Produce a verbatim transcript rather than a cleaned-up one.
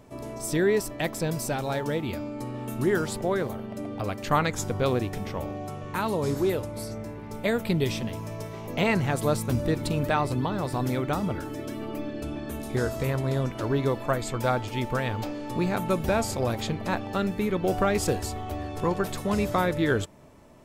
Sirius X M satellite radio, rear spoiler, electronic stability control, alloy wheels, air conditioning, and has less than fifteen thousand miles on the odometer. Here at family-owned Arrigo Chrysler Dodge Jeep Ram, we have the best selection at unbeatable prices. For over twenty-five years,